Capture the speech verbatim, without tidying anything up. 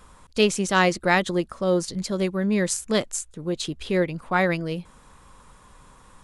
Stacy's eyes gradually closed until they were mere slits through which he peered inquiringly.